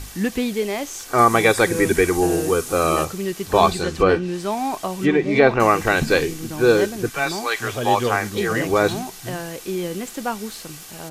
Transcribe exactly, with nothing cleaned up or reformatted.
le pays d'Enès. Um, I guess that could be debatable euh, with uh, Boston, but you, you guys know what I'm trying to say. The, the best Lakers of all time here in West. Et Neste Barous.